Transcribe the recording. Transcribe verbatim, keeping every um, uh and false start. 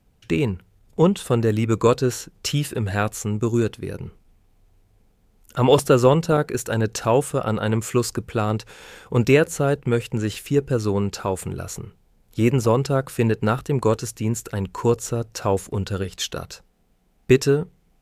stehen und von der Liebe Gottes tief im Herzen berührt werden. Am Ostersonntag ist eine Taufe an einem Fluss geplant und derzeit möchten sich vier Personen taufen lassen. Jeden Sonntag findet nach dem Gottesdienst ein kurzer Taufunterricht statt. Bitte